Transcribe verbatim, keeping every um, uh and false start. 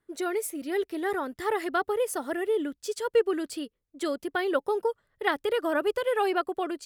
ଜଣେ serial killer ଅନ୍ଧାର ହେବା ପରେ ସହରରେ ଲୁଚି ଛପି ବୁଲୁଛି, ଯୋଉଥିପାଇଁ ଲୋକଙ୍କୁ ରାତିରେ ଘର ଭିତରେ ରହିବାକୁ ପଡ଼ୁଛି ।